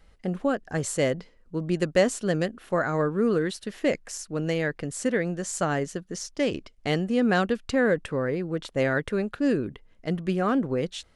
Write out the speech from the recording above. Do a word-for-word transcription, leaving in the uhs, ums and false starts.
And what, I said, will be the best limit for our rulers to fix when they are considering the size of the state and the amount of territory which they are to include, and beyond which